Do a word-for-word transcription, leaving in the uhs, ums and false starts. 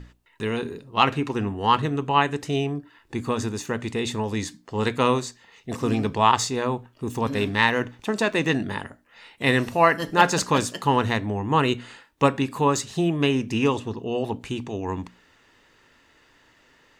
There are a lot of people didn't want him to buy the team because of this reputation, all these politicos, including de Blasio, who thought they mattered. Turns out they didn't matter. And in part, not just because Cohen had more money, but because he made deals with all the people who were